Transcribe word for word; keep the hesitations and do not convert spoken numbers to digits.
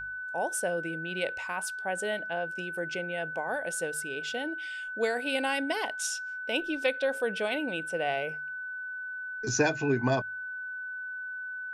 also the immediate past president of the Virginia Bar Association, where he and I met. Thank you, Victor, for joining me today. It's absolutely my